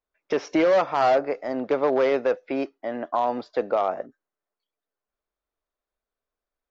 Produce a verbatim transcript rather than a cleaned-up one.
To steal a hog and give away the feet in alms to God.